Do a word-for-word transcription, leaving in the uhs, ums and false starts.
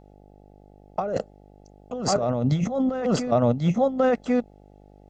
あれ、どうですかあの、日本の野球、あの、日本の野球